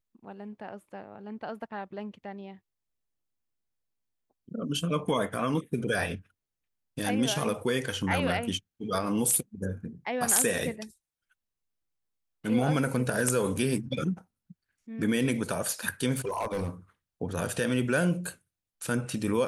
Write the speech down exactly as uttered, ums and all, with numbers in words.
ولا انت قصدك ولا انت قصدك على بلانك تانية؟ لا، مش على كوعك، على نص دراعي. يعني ايوه، مش على ايوه، كوعك عشان ما ايوه، ايوه، يوجعكيش، يبقى على النص دراعي ايوه، على انا قصدي الساعد. كده. ايوه، المهم انا قصدي كنت كده. عايز اوجهك بقى، مم. بما انك بتعرفي تتحكمي في العضله وبتعرفي تعملي بلانك، فانت دلوقتي